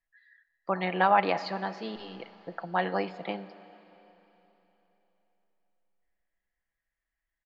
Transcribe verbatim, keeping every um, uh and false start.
poner la variación así como algo diferente.